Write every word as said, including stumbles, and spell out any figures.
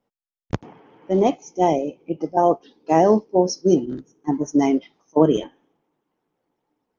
The next day it developed gale-force winds and was named "Claudia".